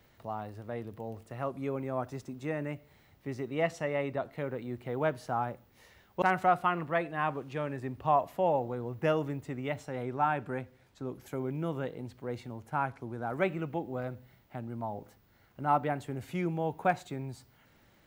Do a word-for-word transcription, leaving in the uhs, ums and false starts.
supplies available to help you on your artistic journey. Visit the S A A dot co dot U K website. Well, time for our final break now, but join us in part four, where we'll delve into the S A A library to look through another inspirational title with our regular bookworm, Henry Malt. And I'll be answering a few more questions.